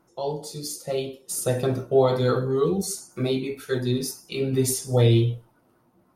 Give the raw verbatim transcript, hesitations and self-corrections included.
All two-state second-order rules may be produced in this way.